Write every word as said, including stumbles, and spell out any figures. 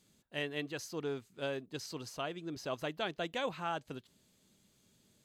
and, and just sort of uh, just sort of saving themselves. They don't. They go hard for the